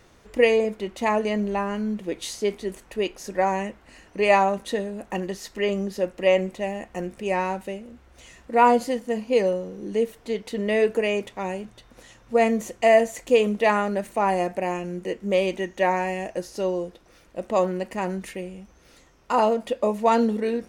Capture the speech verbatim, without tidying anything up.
Depraved Italian land, which sitteth twixt Rialto and the springs of Brenta and Piave, riseth a hill lifted to no great height, whence earth came down a firebrand that made a dire assault upon the country. Out of one root